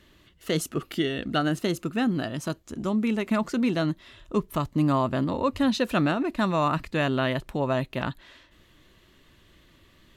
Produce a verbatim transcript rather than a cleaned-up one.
Facebook, bland ens Facebook-vänner. Så att de bildar, kan också bilda en uppfattning av en och, och kanske framöver kan vara aktuella i att påverka